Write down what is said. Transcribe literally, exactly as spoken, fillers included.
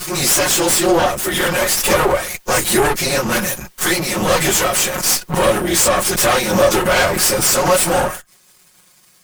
Essentials you'll want for your next getaway, like European linen, premium luggage options, buttery soft Italian leather bags, and so much more.